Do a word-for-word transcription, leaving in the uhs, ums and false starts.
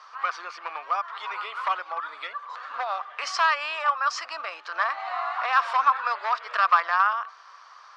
Conversa assim, Mamanguá, porque ninguém fala mal de ninguém? Bom, isso aí é o meu segmento, né? É a forma como eu gosto de trabalhar.